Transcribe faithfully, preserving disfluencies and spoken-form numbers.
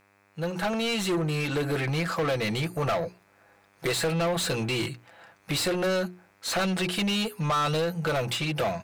नोंथांनि जिउनि लोगोरिनि खावलायनायनि उनाव बिसोरनाव सोंदि बिसोरनो सानरिखिनि मानो गोनांथि दं।